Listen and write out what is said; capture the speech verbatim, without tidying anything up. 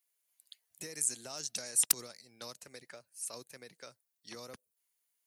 There is a large diaspora in North America, South America, Europe.